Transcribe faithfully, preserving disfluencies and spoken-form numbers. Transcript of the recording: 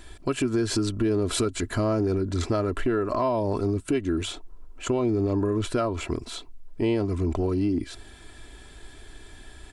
Much of this has been of such a kind that it does not appear at all in the figures showing the number of establishments and of employees.